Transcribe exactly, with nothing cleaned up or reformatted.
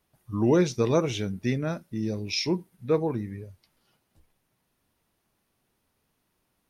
L'oest de l'Argentina i el sud de Bolívia.